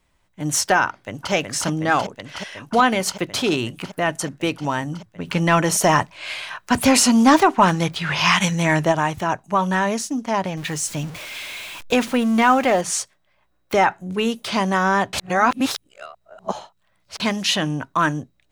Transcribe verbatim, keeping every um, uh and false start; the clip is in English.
and stop and take and some note. And tip and tip one is fatigue. That's a big one. We can notice that. But there's another one that you had in there that I thought, well, now isn't that interesting? If we notice that we cannot, there are tension on